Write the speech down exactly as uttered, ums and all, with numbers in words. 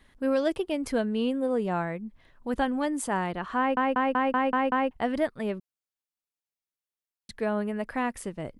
We were looking into a mean little yard, with on one side a high, high, high, high, high, high evidently of growing in the cracks of it.